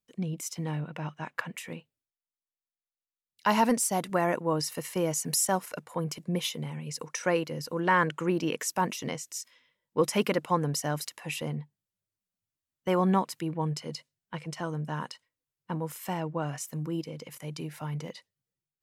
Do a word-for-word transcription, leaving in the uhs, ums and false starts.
that needs to know about that country. I haven't said where it was for fear some self-appointed missionaries or traders or land-greedy expansionists will take it upon themselves to push in. They will not be wanted, I can tell them that, and will fare worse than we did if they do find it.